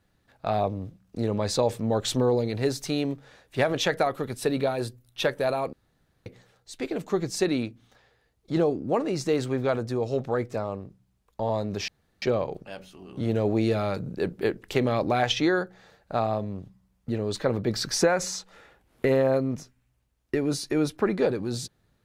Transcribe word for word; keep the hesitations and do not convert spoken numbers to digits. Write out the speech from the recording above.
Um, you know, myself and Mark Smerling and his team. If you haven't checked out Crooked City, guys, check that out. Speaking of Crooked City, you know, one of these days we've got to do a whole breakdown on the show. Absolutely. You know, we uh, it, it came out last year. Um, you know, it was kind of a big success, and it was it was pretty good. It was